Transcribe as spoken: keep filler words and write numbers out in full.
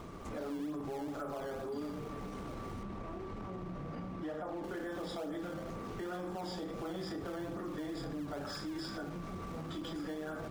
era um menino bom, trabalhador, e acabou perdendo a sua vida pela inconsequência e pela imprudência de um taxista que quis ganhar